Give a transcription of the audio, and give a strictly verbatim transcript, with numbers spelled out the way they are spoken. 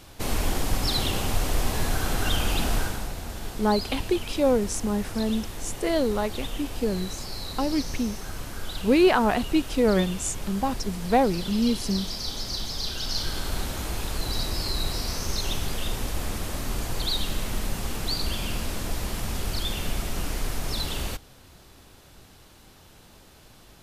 Like Epicurus, my friend, still like Epicurus. I repeat, we are Epicureans, and that is very amusing.